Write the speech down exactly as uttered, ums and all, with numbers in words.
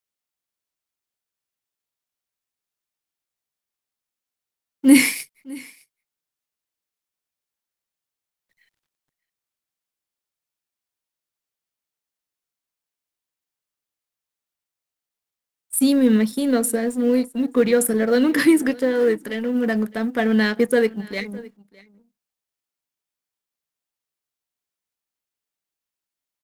Sí, me imagino, o sea, es muy, muy curioso. La verdad, nunca había escuchado de traer un orangután para una fiesta de cumpleaños.